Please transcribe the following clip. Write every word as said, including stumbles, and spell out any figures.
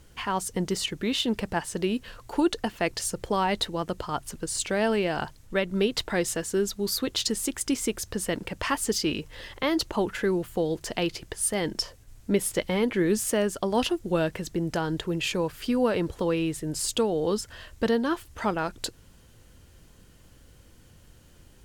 House and distribution capacity could affect supply to other parts of Australia. Red meat processors will switch to sixty-six percent capacity, and poultry will fall to eighty percent. Mister Andrews says a lot of work has been done to ensure fewer employees in stores, but enough product